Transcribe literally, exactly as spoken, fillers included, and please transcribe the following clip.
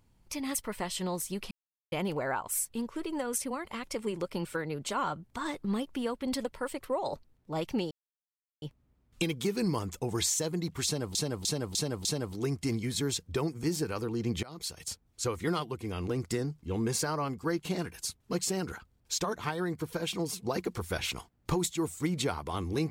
has professionals you can't get anywhere else, including those who aren't actively looking for a new job, but might be open to the perfect role, like me. In a given month, over seventy percent of, of, of, of LinkedIn users don't visit other leading job sites. So if you're not looking on LinkedIn, you'll miss out on great candidates, like Sandra. Start hiring professionals like a professional. Post your free job on LinkedIn.